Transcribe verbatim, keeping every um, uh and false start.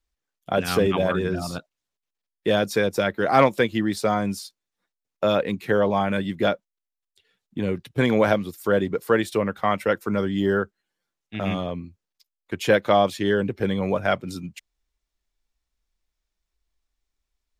I'd no, say that is, yeah, I'd say that's accurate. I don't think he resigns uh, in Carolina. You've got, you know, depending on what happens with Freddie, but Freddie's still under contract for another year. Mm-hmm. Um, Kochekov's here, and depending on what happens in